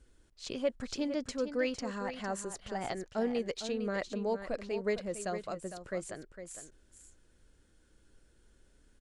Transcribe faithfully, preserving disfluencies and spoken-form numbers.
She had pretended to agree to Harthouse's plan, only that she might the more quickly rid herself of his presence.